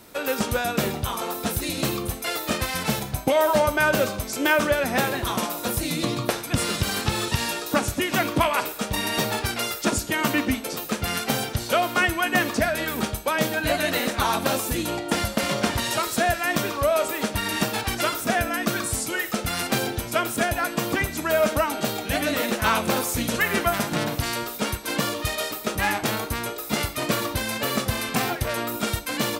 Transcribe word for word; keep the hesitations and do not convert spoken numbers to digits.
It's smelling on the sea. Poor old Mel just smell real hell on the sea. Listen, prestige and power just can't be beat. Don't mind what them tell you why you're living in off the sea. Some say life is rosy, some say life is sweet, some say that things real brown, living in off the sea. Really bad.